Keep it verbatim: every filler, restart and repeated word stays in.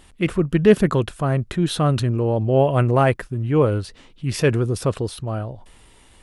"It would be difficult to find two sons-in-law more unlike than yours," he said with a subtle smile.